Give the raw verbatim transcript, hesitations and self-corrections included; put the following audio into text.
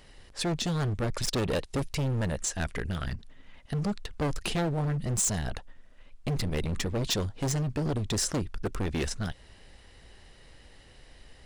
Sir John breakfasted at fifteen minutes after nine, and looked both careworn and sad, intimating to Rachel his inability to sleep the previous night.